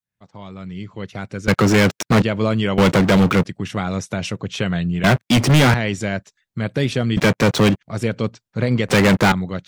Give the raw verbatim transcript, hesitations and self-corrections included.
hallani, hogy hát ezek azért nagyjából annyira voltak demokratikus választások, hogy semennyire. Itt mi a helyzet? Mert te is említetted, hogy azért ott rengetegen támogatják